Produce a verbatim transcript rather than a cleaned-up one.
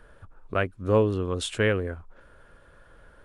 like those of Australia.